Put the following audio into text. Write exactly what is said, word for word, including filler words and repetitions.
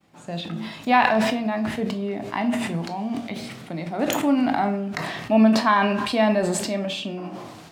Sehr schön. Ja, äh, vielen Dank für die Einführung. Ich bin Eva Wittkuhn, ähm, momentan P I A in der systemischen